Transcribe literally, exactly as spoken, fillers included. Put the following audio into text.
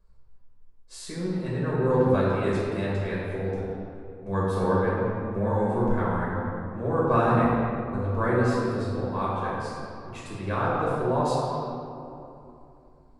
Soon, an inner world of ideas began to be unfolded, more absorbing, more overpowering, more abiding than the brightest of visible objects, which to the eye of the philosopher